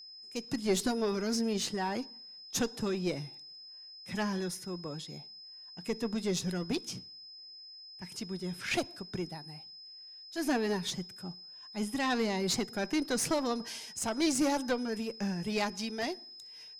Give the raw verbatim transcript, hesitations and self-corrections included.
Keď prídeš domov, rozmýšľaj, čo to je kráľovstvo Božie. A keď to budeš robiť, tak ti bude všetko pridané. Čo znamená všetko? Aj zdravie, aj všetko. A týmto slovom sa my s Jardom riadíme.